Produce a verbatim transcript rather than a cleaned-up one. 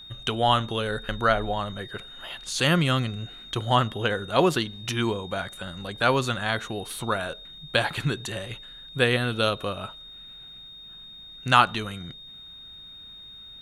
DeJuan Blair and Brad Wanamaker. Man, Sam Young and DeJuan Blair, that was a duo back then. Like, that was an actual threat back in the day. They ended up uh, not doing